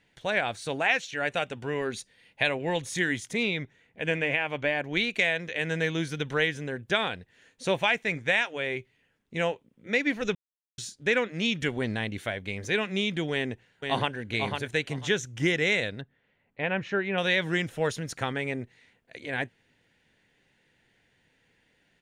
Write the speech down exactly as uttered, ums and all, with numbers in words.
playoffs. So last year, I thought the Brewers had a World Series team, and then they have a bad weekend, and then they lose to the Braves, and they're done. So if I think that way, you know, maybe for the Brewers, they don't need to win ninety-five games. They don't need to win one hundred games. one hundred, if they can one hundred. Just get in, and I'm sure, you know, they have reinforcements coming, and, you know, I